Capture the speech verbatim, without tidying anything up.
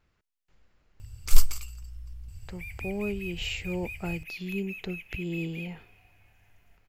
Тупой еще один тупее.